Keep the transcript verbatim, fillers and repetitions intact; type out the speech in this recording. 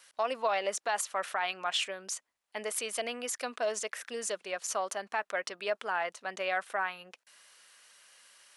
Olive oil is best for frying mushrooms, and the seasoning is composed exclusively of salt and pepper to be applied when they are frying.